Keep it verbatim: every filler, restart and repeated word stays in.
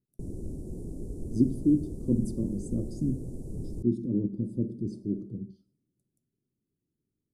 Siegfried kommt zwar aus Sachsen, spricht aber perfektes Hochdeutsch.